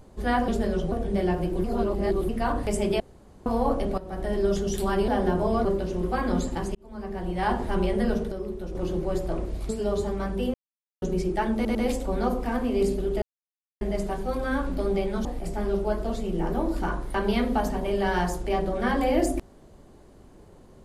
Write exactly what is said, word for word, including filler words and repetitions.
de los huertos de la agricultura que se lleva por parte de los usuarios la labor de huertos urbanos, así como la calidad también de los productos, por supuesto. Los salmantinos, los visitantes conozcan y disfruten de esta zona donde no están los huertos y la lonja. También pasarelas peatonales